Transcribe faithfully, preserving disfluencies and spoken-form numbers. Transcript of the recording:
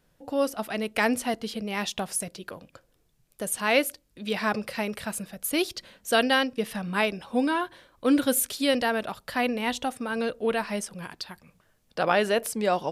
Fokus auf eine ganzheitliche Nährstoffsättigung. Das heißt, wir haben keinen krassen Verzicht, sondern wir vermeiden Hunger und riskieren damit auch keinen Nährstoffmangel oder Heißhungerattacken. Dabei setzen wir auch auf